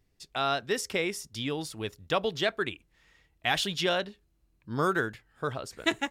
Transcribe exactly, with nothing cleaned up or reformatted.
Uh, this case deals with double jeopardy. Ashley Judd murdered her husband.